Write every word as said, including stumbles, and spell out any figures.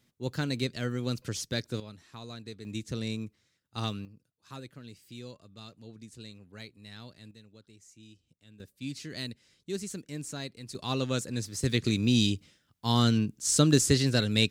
We'll kind of give everyone's perspective on how long they've been detailing, um, how they currently feel about mobile detailing right now, and then what they see in the future. And you'll see some insight into all of us, and then specifically me, on some decisions that I make